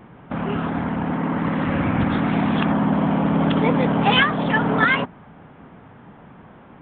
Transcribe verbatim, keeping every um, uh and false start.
This is air show live.